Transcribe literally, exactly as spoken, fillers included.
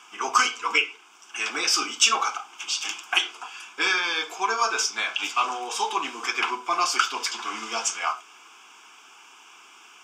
ろくい、ろくい、えー、名数いちの方、はい、えー、これはですね、あの外に向けてぶっ放す一月というやつであって、